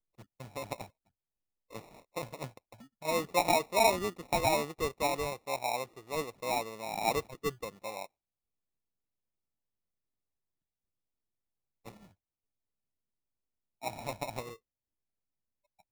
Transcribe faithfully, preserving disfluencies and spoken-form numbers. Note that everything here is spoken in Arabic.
هو الصراحة الصراحة مجبتش حاجة على فكرة الساعة دي، الصراحة معرفش ازاي، بس يعني أنا عارفها جدا طبعا.